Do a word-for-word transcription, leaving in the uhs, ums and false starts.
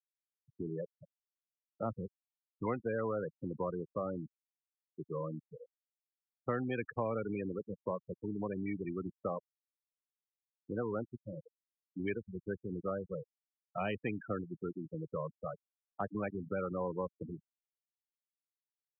to the outcome. That's it. They weren't there where they, when the body was found. The drawings there. Kern made a call out of me in the witness box. I told him what I knew, but he wouldn't stop. We never went to Canada. We waited for the picture in the driveway. I think Kern had the boogies on the dog side, acting like he was better than all of us.